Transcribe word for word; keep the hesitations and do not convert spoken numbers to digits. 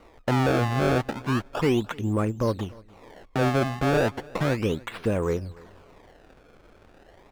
and my heart grew cold in my body, and the blood curdled therein.